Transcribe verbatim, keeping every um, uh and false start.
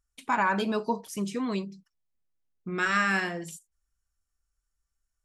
parada e meu corpo sentiu muito. Mas